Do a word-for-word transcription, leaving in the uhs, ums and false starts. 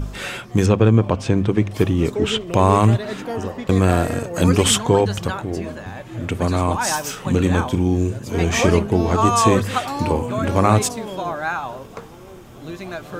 My zavedeme pacientovi, který je uspán, zavedeme endoskop, takovou dvanáct milimetrů širokou hadici do dvanácti.